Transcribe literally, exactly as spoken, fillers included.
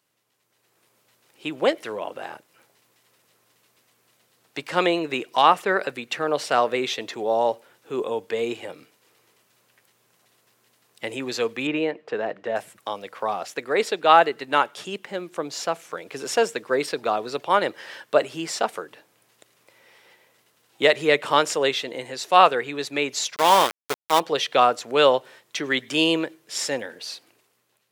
He went through all that, becoming the author of eternal salvation to all who obey him. And he was obedient to that death on the cross. The grace of God, it did not keep him from suffering, because it says the grace of God was upon him, but he suffered. Yet he had consolation in his Father. He was made strong to accomplish God's will to redeem sinners.